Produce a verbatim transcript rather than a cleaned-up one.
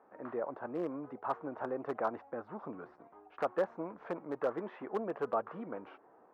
in der Unternehmen die passenden Talente gar nicht mehr suchen müssen. Stattdessen finden mit Da Vinci unmittelbar die Menschen